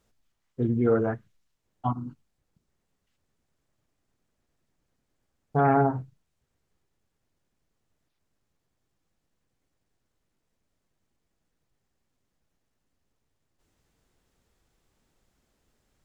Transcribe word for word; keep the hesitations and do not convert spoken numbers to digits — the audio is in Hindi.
कुछ भी हो जाए। हाँ। हाँ।